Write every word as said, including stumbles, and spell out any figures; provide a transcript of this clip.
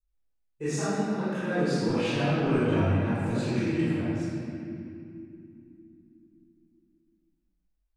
Is something close to what Sharon would have done in her first retreat with us.